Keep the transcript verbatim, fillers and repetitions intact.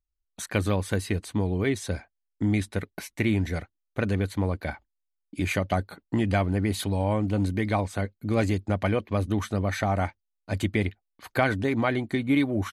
— сказал сосед Смолуэйса, мистер Стринджер, продавец молока. «Еще так недавно весь Лондон сбегался глазеть на полет воздушного шара, а теперь в каждой маленькой деревушке